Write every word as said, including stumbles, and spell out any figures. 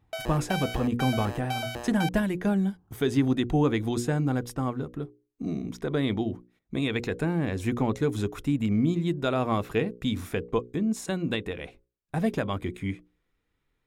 Vous pensez à votre premier compte bancaire. Tu sais, dans le temps à l'école, là, vous faisiez vos dépôts avec vos cents dans la petite enveloppe. Là. Hum, c'était bien beau. Mais avec le temps, ce vieux compte-là vous a coûté des milliers de dollars en frais, puis vous ne faites pas une scène d'intérêt. Avec la Banque Q,